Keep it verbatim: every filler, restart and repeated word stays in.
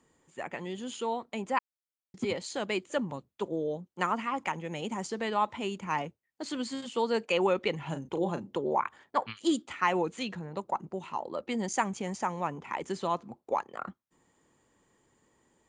啊，感觉就是说，哎，在世界设备这么多，然后它感觉每一台设备都要配一台，那是不是说这个给我变很多很多啊？那一台我自己可能都管不好了，变成上千上万台，这时候要怎么管啊？